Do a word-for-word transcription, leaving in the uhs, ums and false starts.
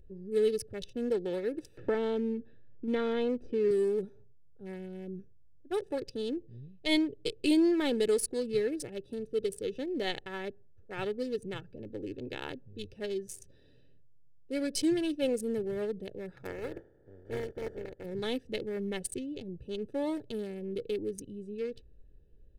really was questioning the Lord from nine to um, about fourteen. Mm-hmm. And in my middle school years, I came to the decision that I probably was not going to believe in God because there were too many things in the world that were hard in my own life that were messy and painful, and it was easier to